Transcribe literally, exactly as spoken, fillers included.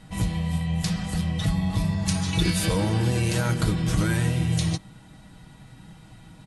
If only I could pray.